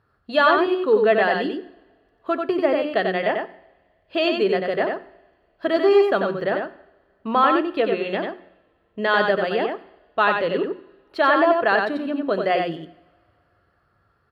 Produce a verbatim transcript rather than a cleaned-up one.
ಯಾರೇ ಕೂಗಡಾಲಿ, ಹುಟ್ಟಿದರೆ ಕನ್ನಡ, ಹೇ ದಿನಕರ, హృదయ సముద్ర, మాణిక్యవీణ, నాదమయ పాటలు చాలా ప్రాచుర్యం పొందాయి.